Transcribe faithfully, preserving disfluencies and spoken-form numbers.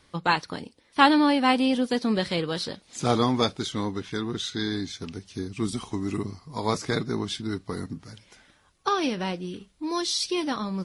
صحبت کنیم. سلام آقای ولی، روزتون بخیر باشه. سلام، وقت شما بخیر باشه. انشالله که روز خوبی رو آغاز کرده باشید و به پایان ببرید. آقای ولی، مشکل آموزش